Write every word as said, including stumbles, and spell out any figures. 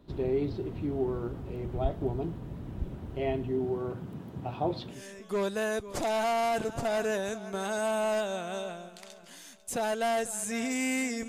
days, if you were a black woman and you were a housekeeper. گل پر پر من تلزی